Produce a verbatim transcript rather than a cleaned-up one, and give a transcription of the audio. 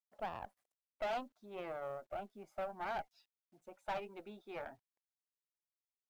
class. Thank you. Thank you so much. It's exciting to be here.